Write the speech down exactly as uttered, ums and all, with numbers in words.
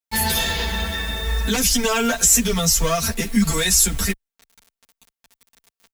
La finale, c'est demain soir et Hugo S se prépare.